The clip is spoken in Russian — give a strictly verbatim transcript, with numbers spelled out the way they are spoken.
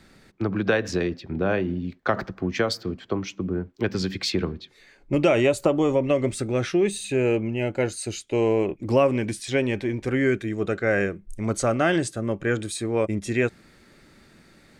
наблюдать за этим, да, и как-то поучаствовать в том, чтобы это зафиксировать. Ну да, я с тобой во многом соглашусь. Мне кажется, что главное достижение этого интервью – это его такая эмоциональность, оно прежде всего интерес.